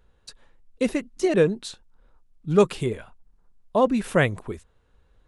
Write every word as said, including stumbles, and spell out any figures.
If it didn't, look here. I'll be frank with you.